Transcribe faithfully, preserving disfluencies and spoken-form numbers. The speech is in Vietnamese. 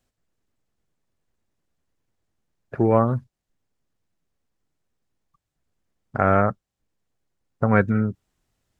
Thua. Ờ, xong rồi